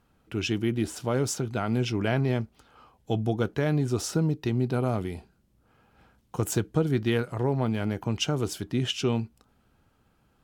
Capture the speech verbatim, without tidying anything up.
doživeli svoje vsakdanje življenje, obogateni z vsemi temi darovi. Kot se prvi del romanja ne konča v svetišču,